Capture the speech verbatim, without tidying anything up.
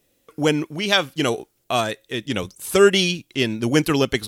when we have, you know, uh, you know, thirty in the Winter Olympics